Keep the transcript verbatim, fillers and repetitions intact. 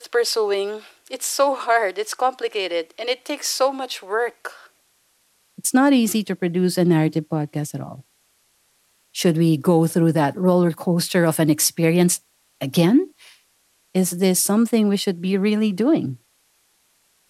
pursuing, it's so hard, it's complicated, and it takes so much work. It's not easy to produce a narrative podcast at all. Should we go through that roller coaster of an experience again? Is this something we should be really doing?